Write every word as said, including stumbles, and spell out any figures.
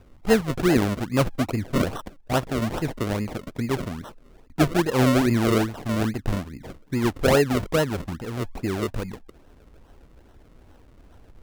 Presbyterians, it must be confessed, often insisted on such conditions, differed only in words from the independents, who required the establishment of a pure republic.